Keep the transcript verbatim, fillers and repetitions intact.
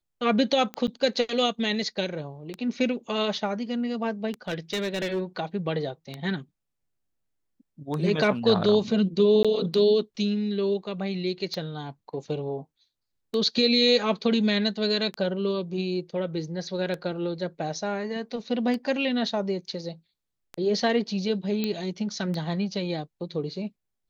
तो अभी तो आप खुद का चलो आप मैनेज कर रहे हो, लेकिन फिर अ, शादी करने के बाद भाई खर्चे वगैरह वो काफी बढ़ जाते हैं, है ना। वही मैं लाइक आपको समझा रहा दो हूँ। फिर दो दो तीन लोगों का भाई लेके चलना है आपको फिर वो। तो उसके लिए आप थोड़ी मेहनत वगैरह कर लो, अभी थोड़ा बिजनेस वगैरह कर लो, जब पैसा आ जाए तो फिर भाई कर लेना शादी अच्छे से। ये सारी चीजें भाई आई थिंक समझानी चाहिए आपको थोड़ी सी।